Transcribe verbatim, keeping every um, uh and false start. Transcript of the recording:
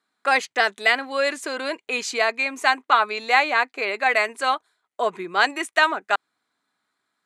कश्टांतल्यान वयर सरून एशिया गेम्सांत पाविल्ल्या ह्या खेळगड्यांचो अभिमान दिसता म्हाका.